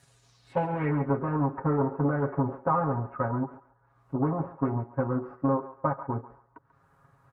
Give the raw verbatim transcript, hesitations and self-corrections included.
Following the then current American styling trends, the windscreen pillars slope backwards.